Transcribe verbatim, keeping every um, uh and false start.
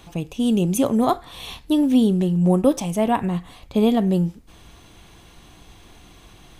phải thi nếm rượu nữa. Nhưng vì mình muốn đốt cháy giai đoạn này, thế nên là mình